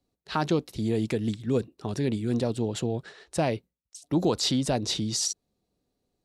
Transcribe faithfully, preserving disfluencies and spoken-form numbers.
他就提了一个理论、哦、这个理论叫做说，在如果七战七胜，